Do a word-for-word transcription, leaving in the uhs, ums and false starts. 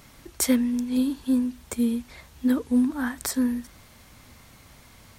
Cem nih hin ti na um ahcun.